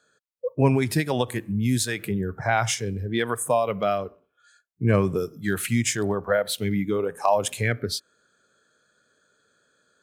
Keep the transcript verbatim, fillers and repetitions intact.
when we take a look at music and your passion, have you ever thought about, you know, the your future where perhaps maybe you go to a college campus?